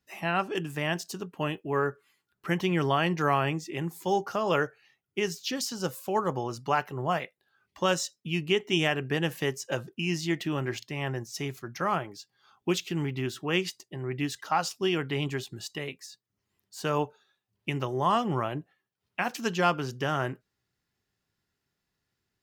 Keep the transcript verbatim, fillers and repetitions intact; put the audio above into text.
have advanced to the point where printing your line drawings in full color is just as affordable as black and white. Plus, you get the added benefits of easier to understand and safer drawings, which can reduce waste and reduce costly or dangerous mistakes. So, in the long run, after the job is done,